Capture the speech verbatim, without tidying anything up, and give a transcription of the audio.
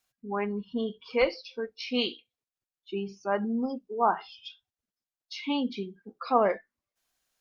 When he kissed her cheek, she suddenly blushed, changing her colour.